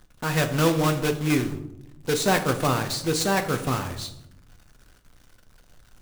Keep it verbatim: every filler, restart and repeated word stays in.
I have no one but you. The sacrifice, the sacrifice.